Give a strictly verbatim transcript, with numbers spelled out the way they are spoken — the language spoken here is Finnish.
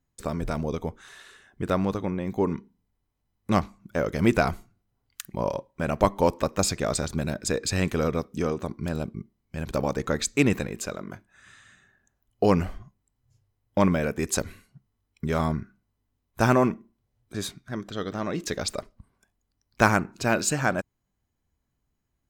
mitään muuta kuin, mitään muuta kuin, niin kuin no, ei oikein mitään. Meidän on pakko ottaa tässäkin asiassa meidän, se, se henkilö, jolta meillä, meidän pitää vaatia kaikista eniten itsellemme, on, on meidät itse. Ja tähän on, siis hemmettäisi oikein, tähän on itsekästä. Tähän, sehän, sehän